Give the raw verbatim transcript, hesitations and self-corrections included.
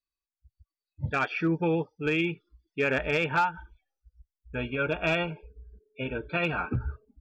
Dashuvu li Yoda Eha, the Yoda E, Edo Teha.